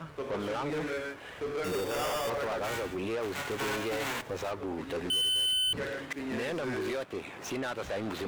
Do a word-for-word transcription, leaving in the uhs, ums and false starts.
Kwa langu ndio watu wanaanza kulia usitoke nje kwa sababu utakuja. Naenda mbuzi yote, sina hata saa mbuzi